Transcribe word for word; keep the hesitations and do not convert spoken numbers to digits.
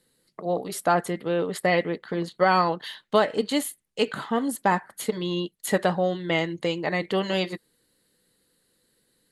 what we started with. We started with Chris Brown, but it just it comes back to me to the whole men thing, and I don't know if